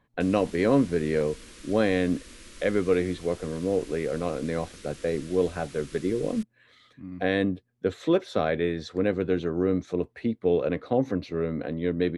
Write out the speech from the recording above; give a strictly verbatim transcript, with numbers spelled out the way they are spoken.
and not be on video when everybody who's working remotely or not in the office that day will have their video on. Mm. And the flip side is whenever there's a room full of people in a conference room and you're maybe